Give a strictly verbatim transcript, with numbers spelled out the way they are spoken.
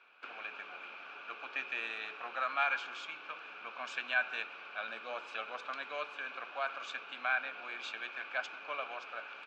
come volete voi. Lo potete programmare sul sito, lo consegnate al negozio, al vostro negozio, entro quattro settimane voi ricevete il casco con la vostra